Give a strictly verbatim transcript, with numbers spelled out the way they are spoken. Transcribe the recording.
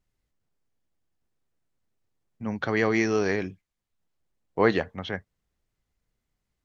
Nunca había oído de él. O ella, no sé.